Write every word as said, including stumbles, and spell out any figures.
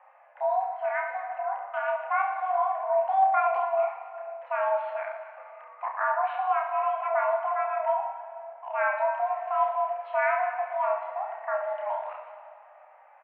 এই চা কিন্তু একবার খেলে ভুলতেই পারবেন না চায়ের স্বাদ। তো অবশ্যই আপনারা এটা বাড়িতে বানাবেন। রাজকীয় স্টাইলের চা রেসিপি আজকে কমপ্লিট হয়ে গেল।